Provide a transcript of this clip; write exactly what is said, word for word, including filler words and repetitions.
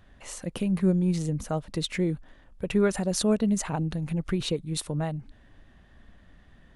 A king who amuses himself, it is true, but who has had a sword in his hand and can appreciate useful men.